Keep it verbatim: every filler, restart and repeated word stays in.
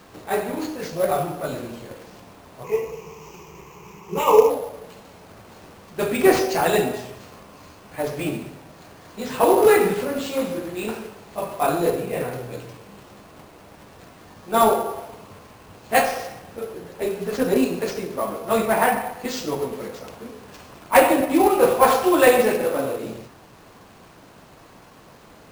I use this word Abdul Pallavi here. Okay? Now, the biggest challenge has been is how do I differentiate between a Pallavi and Anupali? Now, that's, that's a very interesting problem. Now, if I had his slogan, for example, I can tune the first two lines as the Pallavi